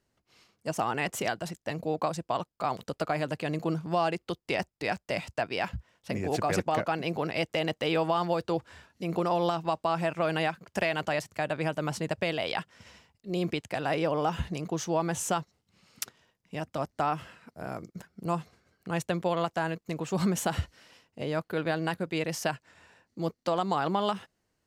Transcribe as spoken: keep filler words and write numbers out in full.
ja saaneet sieltä sitten kuukausipalkkaa, mutta totta kai heiltäkin on niin kuin vaadittu tiettyjä tehtäviä sen niin, kuukausipalkan pelkkä... niin kuin eteen, että ei ole vaan voitu niin kuin olla vapaaherroina ja treenata ja sitten käydä viheltämässä niitä pelejä. Niin pitkällä ei olla niin kuin Suomessa. Ja tota, no naisten puolella tämä nyt niin kuin Suomessa ei ole kyllä vielä näköpiirissä, mutta tuolla maailmalla